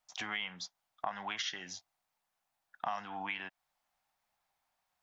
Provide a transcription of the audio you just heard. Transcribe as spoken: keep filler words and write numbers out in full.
dreams, on wishes, on will.